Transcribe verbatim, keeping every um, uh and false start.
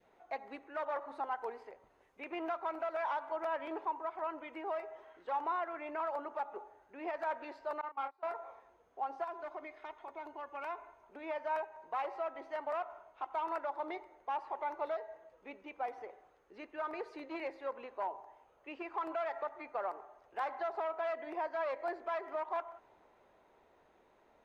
এক বিপ্লৱৰ সূচনা কৰিছে। বিভিন্ন খণ্ডলৈ আগবঢ়োৱা ঋণ সম্প্ৰসাৰণ বৃদ্ধি হৈ জমা আৰু ঋণৰ অনুপাতটো দুই হাজাৰ বিশ চনৰ মাৰ্চৰ পঞ্চাছ দশমিক সাত শতাংশৰ পৰা দুই হাজাৰ বাইছৰ ডিচেম্বৰত সাতাৱন্ন দশমিক পাঁচ শতাংশলৈ বৃদ্ধি পাইছে, যিটো আমি চি ডি ৰেচিঅ' বুলি কওঁ। কৃষি খণ্ডৰ একত্ৰীকৰণ। ৰাজ্য চৰকাৰে দুই হাজাৰ একৈছ বাইছ বৰ্ষত